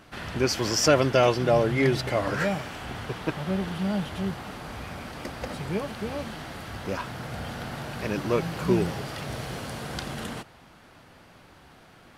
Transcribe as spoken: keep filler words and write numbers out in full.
This was a seven thousand dollar used car. Yeah. I bet it was nice too. It feels good. Yeah. And it looked cool.